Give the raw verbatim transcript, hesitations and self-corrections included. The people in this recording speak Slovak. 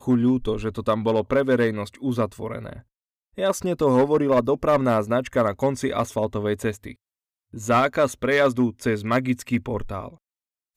trochu ľúto, že to tam bolo pre verejnosť uzatvorené. Jasne to hovorila dopravná značka na konci asfaltovej cesty. Zákaz prejazdu cez magický portál.